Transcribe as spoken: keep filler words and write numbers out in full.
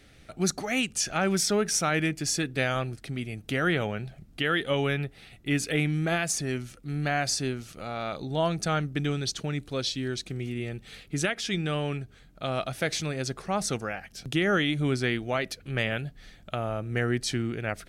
It was great. I was so excited to sit down with comedian Gary Owen. Gary Owen is a massive, massive, uh, long time, been doing this twenty plus years comedian. He's actually known uh, affectionately as a crossover act. Gary, who is a white man, uh, married to an African